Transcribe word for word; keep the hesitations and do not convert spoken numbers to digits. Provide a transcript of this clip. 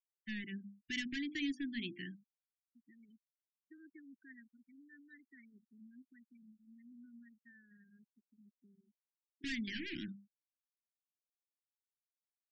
Claro, pero ¿cuál estoy usando ahorita? También. Tengo que buscarla porque es una marca X, no es cualquier, no es una marca así como que... Ah, no.